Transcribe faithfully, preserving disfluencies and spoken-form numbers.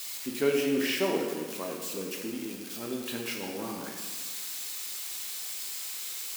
Because you show it, replied Sledgeby in unintentional rhyme.